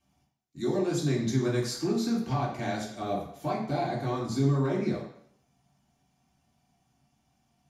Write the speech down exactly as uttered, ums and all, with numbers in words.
You're listening to an exclusive podcast of Fight Back on Zoomer Radio.